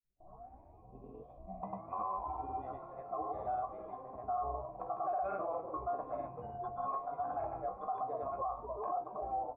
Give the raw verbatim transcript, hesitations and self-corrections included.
Tahu ya, tapi dua puluh persen. Karena tiga puluh jam waktu atau